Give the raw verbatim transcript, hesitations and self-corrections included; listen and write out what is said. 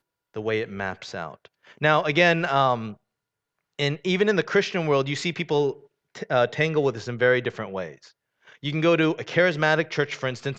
the way it maps out. Now, again, um, and even in the Christian world, you see people t- uh, tangle with this in very different ways. You can go to a charismatic church, for instance,